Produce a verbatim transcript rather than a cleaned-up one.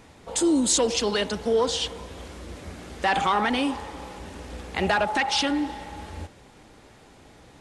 To social intercourse, that harmony and that affection